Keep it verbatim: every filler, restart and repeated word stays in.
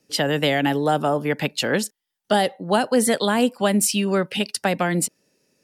each other there. And I love all of your pictures. But what was it like once you were picked by Barnes?